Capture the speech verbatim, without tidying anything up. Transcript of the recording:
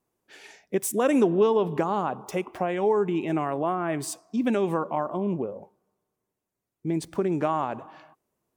It's letting the will of God take priority in our lives, even over our own will. It means putting God